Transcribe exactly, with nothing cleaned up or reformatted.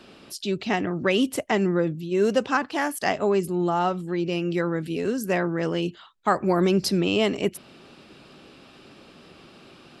you can rate and review the podcast. I always love reading your reviews. They're really heartwarming to me, and it's